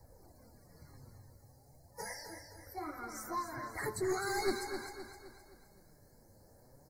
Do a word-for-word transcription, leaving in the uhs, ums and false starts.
That's right!